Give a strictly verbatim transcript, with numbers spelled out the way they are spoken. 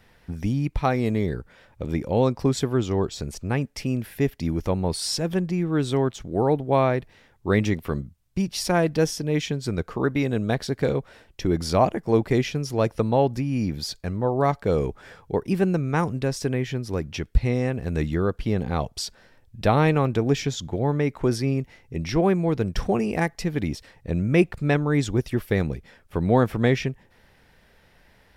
the pioneer of the all-inclusive resort since nineteen fifty, with almost seventy resorts worldwide, ranging from beachside destinations in the Caribbean and Mexico to exotic locations like the Maldives and Morocco, or even the mountain destinations like Japan and the European Alps. Dine on delicious gourmet cuisine, enjoy more than twenty activities, and make memories with your family. For more information,